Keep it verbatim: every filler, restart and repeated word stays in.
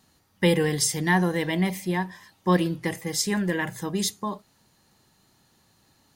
Pero el Senado de Venecia, por intercesión del arzobispo,